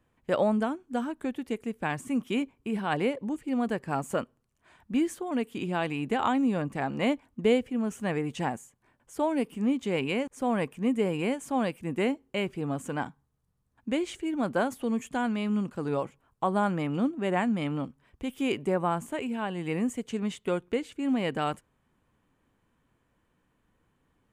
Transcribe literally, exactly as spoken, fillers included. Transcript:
ve ondan daha kötü teklif versin ki ihale bu firmada kalsın. Bir sonraki ihaleyi de aynı yöntemle B firmasına vereceğiz. Sonrakini C'ye, sonrakini D'ye, sonrakini de E firmasına. beş firma da sonuçtan memnun kalıyor. Alan memnun, veren memnun. Peki devasa ihalelerin seçilmiş dört beş firmaya dağıt